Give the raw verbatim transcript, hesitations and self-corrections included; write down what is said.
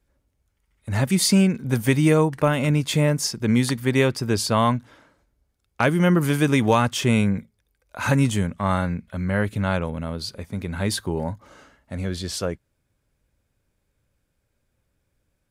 And have you seen the video by any chance? The music video to this song? I remember vividly watching Han Hee-jun on American Idol when I was, I think, in high school. And he was just like